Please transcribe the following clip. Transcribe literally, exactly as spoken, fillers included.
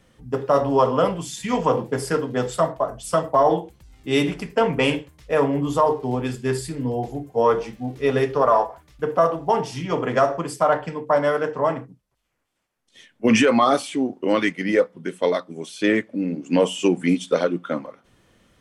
o deputado Orlando Silva, do P C do B de São Paulo, ele que também é um dos autores desse novo Código Eleitoral. Deputado, bom dia, obrigado por estar aqui no painel eletrônico. Bom dia, Márcio, é uma alegria poder falar com você, com os nossos ouvintes da Rádio Câmara.